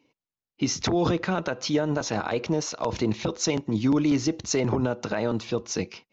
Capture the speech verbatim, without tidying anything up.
Historiker datieren das Ereignis auf den vierzehnten Juli siebzehnhundertdreiundvierzig.